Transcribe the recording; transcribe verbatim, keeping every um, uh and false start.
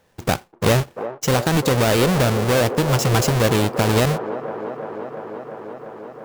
kita ya. Silakan dicobain dan gue yakin masing-masing dari kalian